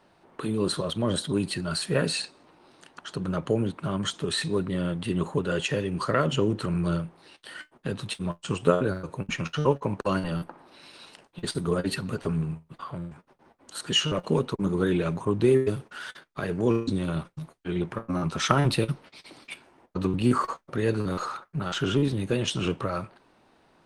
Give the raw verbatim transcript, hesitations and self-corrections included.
появилась возможность выйти на связь, чтобы напомнить нам, что сегодня день ухода Ачарьи Махараджа. Утром мы эту тему обсуждали на таком очень широком плане. Если говорить об этом, так сказать, широко, то мы говорили о Гурудеве, о его жизни, говорили про Ананта Шанти, о других преданных нашей жизни и, конечно же, про